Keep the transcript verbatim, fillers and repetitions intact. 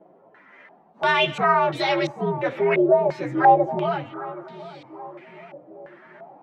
Five times I received the forty lashes minus one.